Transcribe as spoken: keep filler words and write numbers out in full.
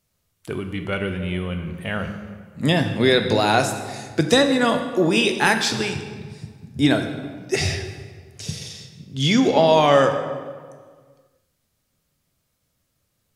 that would be better than you and Aaron. Yeah, we had a blast. But then, you know, we actually, you know, you are